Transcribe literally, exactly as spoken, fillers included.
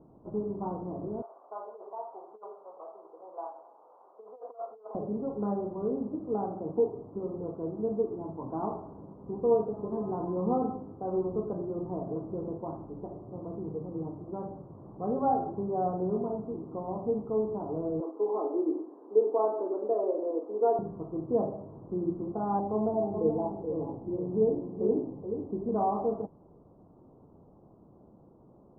Thêm vài thẻ nữa và những người khác cùng tiêu trong quá trình tiến hành làm. Thẻ tín dụng này với hình thức làm thẻ phụ thường được những đơn vị làm quảng cáo. Chúng tôi sẽ tiến hành làm nhiều hơn, tại vì chúng tôi cần nhiều thẻ, lập nhiều tài khoản để chạy trong quá trình tiến hành làm kinh doanh. Và như vậy thì uh, nếu mà anh chị có thêm câu trả lời hoặc câu hỏi gì liên quan tới vấn đề về kinh doanh và kiếm tiền thì chúng ta comment để lại để phía dưới thì khi đó tôi sẽ